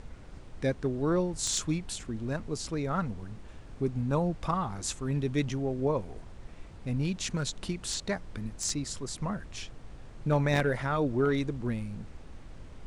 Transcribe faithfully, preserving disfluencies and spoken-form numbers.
that the world sweeps relentlessly onward with no pause for individual woe, and each must keep step in its ceaseless march, no matter how weary the brain,